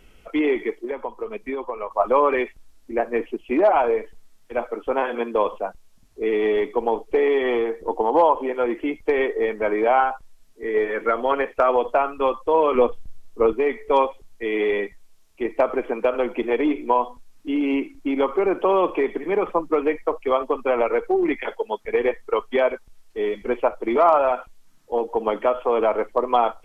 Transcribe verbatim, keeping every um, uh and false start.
que estuviera comprometido con los valores y las necesidades de las personas de Mendoza. Eh, como usted, o como vos bien lo dijiste, en realidad eh, Ramón está votando todos los proyectos eh, que está presentando el kirchnerismo, y, y lo peor de todo, que primero son proyectos que van contra la República, como querer expropiar eh, empresas privadas, o como el caso de la reforma